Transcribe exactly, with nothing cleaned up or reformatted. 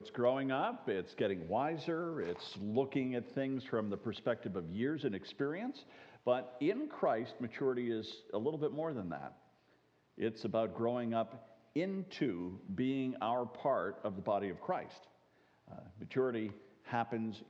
It's growing up, it's getting wiser, it's looking at things from the perspective of years and experience. But in Christ, maturity is a little bit more than that. It's about growing up into being our part of the body of Christ. Uh, maturity happens